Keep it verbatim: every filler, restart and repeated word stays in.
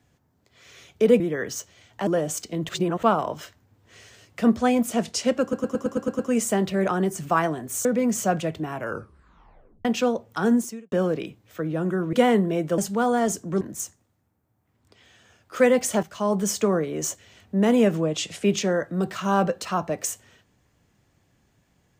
It readers a list in twenty twelve. Complaints have typically centered on its violence, disturbing subject matter, potential unsuitability for younger readers, again made the as well as relevance. Critics have called the stories, many of which feature macabre topics,